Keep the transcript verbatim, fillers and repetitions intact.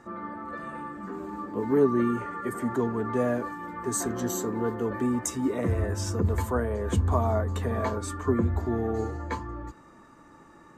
But really, if you go with that, this is just a little B T S of the Fresh Podcast prequel.